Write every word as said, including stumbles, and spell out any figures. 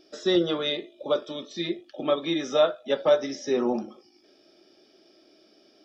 senyewe ku batutsi ku mabwiriza ya Padiri Seroma.